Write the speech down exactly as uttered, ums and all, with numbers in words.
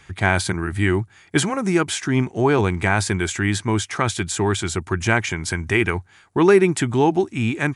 Forecast and Review is one of the upstream oil and gas industry's most trusted sources of projections and data relating to global E and